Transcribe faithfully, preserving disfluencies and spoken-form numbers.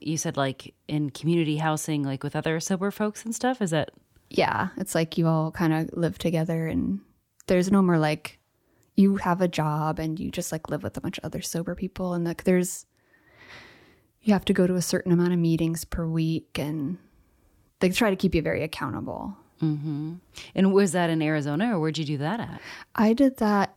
you said like in community housing, like with other sober folks and stuff? Is that? Yeah. It's like you all kind of live together and there's no more like you have a job and you just like live with a bunch of other sober people. And like there's, you have to go to a certain amount of meetings per week and they try to keep you very accountable. Mm-hmm. And was that in Arizona or where'd you do that at? I did that